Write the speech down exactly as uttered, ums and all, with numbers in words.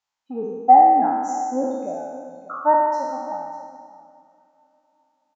She was a very nice, good girl with credit to her husband.